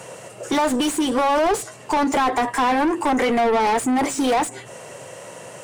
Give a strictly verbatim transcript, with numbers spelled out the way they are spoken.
Los visigodos contraatacaron con renovadas energías,